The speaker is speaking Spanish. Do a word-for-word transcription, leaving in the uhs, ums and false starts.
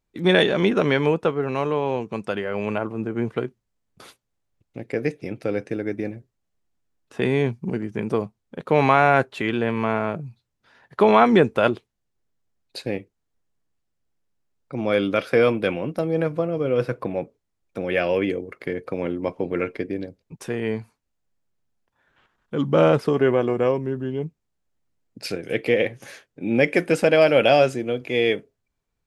Mira, a mí también me gusta, pero no lo contaría como un álbum de Pink Floyd. Es que es distinto el estilo que tiene. Sí, muy distinto. Es como más chill, es más... Es como más ambiental. Sí. Como el Dark Side of the Moon también es bueno, pero eso es como, como ya obvio, porque es como el más popular que tiene. Sí, el más sobrevalorado, en mi opinión. Sí, es que no es que esté sobrevalorado, sino que